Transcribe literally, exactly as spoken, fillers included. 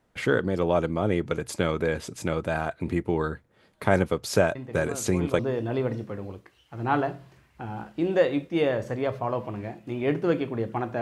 Sure, it made a lot of money, but it's no this, it's no that, and people were kind of upset ஏன் that தெரியுமா? it seemed தொழில் like. வந்து நலிவடைஞ்சு போயிடும் உங்களுக்கு. அதனால அ இந்த யுக்திய சரியா ஃபாலோ பண்ணுங்க. நீங்க எடுத்து வைக்கக்கூடிய பணத்த